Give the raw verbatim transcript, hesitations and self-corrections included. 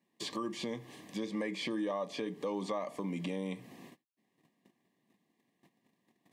description. Just make sure y'all check those out for me, gang.